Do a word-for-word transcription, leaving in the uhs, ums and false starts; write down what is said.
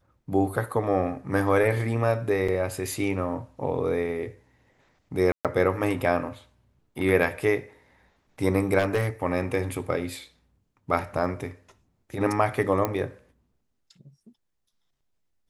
buscas como mejores rimas de asesino o de, de raperos mexicanos y verás que tienen grandes exponentes en su país, bastante. Tienen más que Colombia.